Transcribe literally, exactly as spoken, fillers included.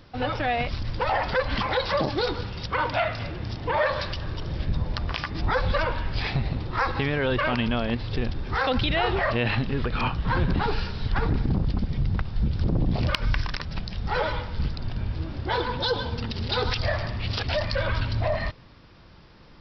That's right. He made a really funny noise too. Funky did? Yeah, he was like, oh.